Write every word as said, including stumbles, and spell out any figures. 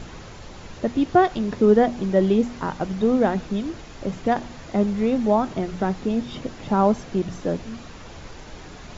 The people included in the list are Abdul Rahim Ishak, Audrey Wong and Franklin Charles Gimson.